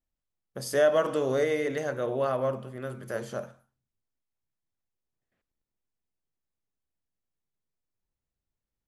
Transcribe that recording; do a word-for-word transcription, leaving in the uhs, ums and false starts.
بس هي برضو ايه ليها جوها، برضو في ناس بتعشقها.